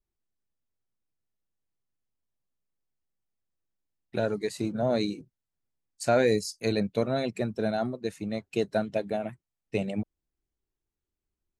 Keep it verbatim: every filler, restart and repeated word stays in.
Claro que sí, ¿no? Y, sabes, el entorno en el que entrenamos define qué tantas ganas tenemos